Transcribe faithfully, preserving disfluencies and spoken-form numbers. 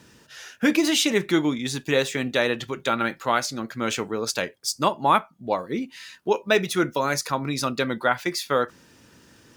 Who gives a shit if Google uses pedestrian data to put dynamic pricing on commercial real estate? It's not my worry. What maybe to advise companies on demographics for